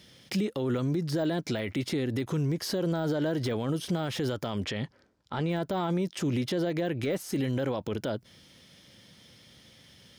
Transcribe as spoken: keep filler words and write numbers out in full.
इतलीं अवलंबीत जाल्यांत लायटीचेर देखून मिक्सर ना जाल्यार जेवणूच ना अशें जाता आमचें, आनी आतां आमी चुलीच्या जाग्यार गॅस सिलिंडर वापरतात.